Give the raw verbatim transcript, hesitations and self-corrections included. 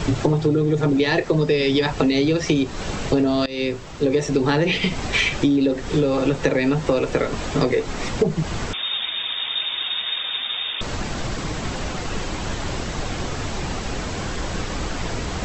cómo es tu núcleo familiar, cómo te llevas con ellos y, bueno, eh, lo que hace tu madre y lo, lo, los terrenos, todos los terrenos. Ok.